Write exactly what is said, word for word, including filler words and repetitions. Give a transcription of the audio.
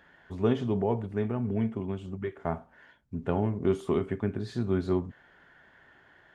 Os lanches do Bob's lembram muito os lanches do B K. Então eu sou, eu fico entre esses dois. Eu